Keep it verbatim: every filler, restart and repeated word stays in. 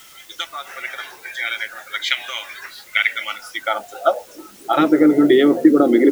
యుద్ధ ప్రాతిపదికన పూర్తి చేయాలనేటువంటి లక్ష్యంతో కార్యక్రమానికి శ్రీకారం చుట్టాం. అర్హత కలిగి ఏ వ్యక్తి కూడా మిగిలి